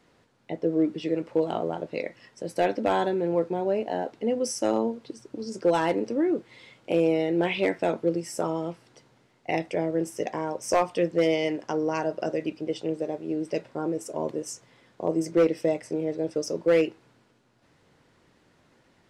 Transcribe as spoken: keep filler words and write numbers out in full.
at the root because you're going to pull out a lot of hair. So I started at the bottom and worked my way up, and it was so just it was just gliding through, and my hair felt really soft after I rinsed it out, softer than a lot of other deep conditioners that I've used that promise all this all these great effects and your hair's going to feel so great.